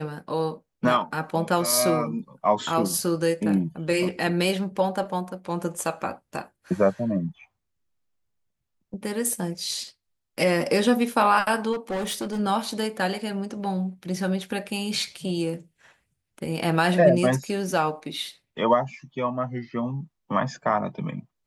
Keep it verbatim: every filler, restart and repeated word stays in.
ou não, Não, a ponta ao ponta sul, ao ao sul. sul da Itália. Isso, ao Be- É sul. mesmo ponta, ponta, ponta do sapato, tá? Exatamente. Interessante. É, eu já vi falar do oposto do norte da Itália, que é muito bom, principalmente para quem esquia. Tem- é mais É, bonito que mas os Alpes. eu acho que é uma região mais cara também.